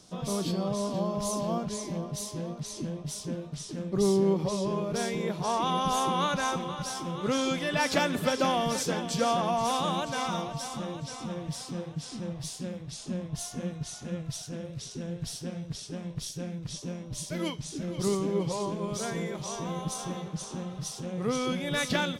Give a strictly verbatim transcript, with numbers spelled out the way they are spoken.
روح و ریحانم روی لکل فدا سنجانم روح و ریحانم روی لکل